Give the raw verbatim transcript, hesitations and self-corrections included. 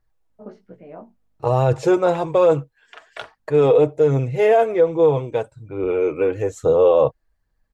하고 싶으세요? 아, 저는 한번 그 어떤 해양 연구원 같은 거를 해서